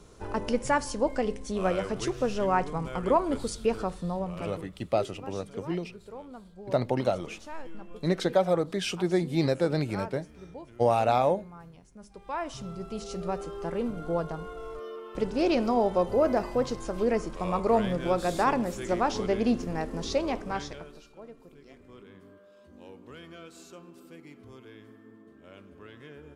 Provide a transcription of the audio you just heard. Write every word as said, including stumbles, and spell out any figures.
От лица всего коллектива я хочу пожелать вам огромных успехов в новом году. Κοιτάζω στο ποδοσφαιρικό ο φίλος, ήταν πολύ καλός. Είναι ξεκάθαρο επίσης ότι δεν γίνεται, δεν γίνεται. Ο Αράο. С наступающим две тысячи двадцать вторым годом. В преддверии Нового года хочется выразить вам огромную благодарность за ваше доверительное отношение к нашей автошколе «Курьер».